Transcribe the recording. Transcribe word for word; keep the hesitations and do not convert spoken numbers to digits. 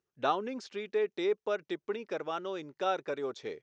Downing સ્ટ્રીટે tap પર ટિપ્પણી કરવાનો ઇનકાર કર્યો છે.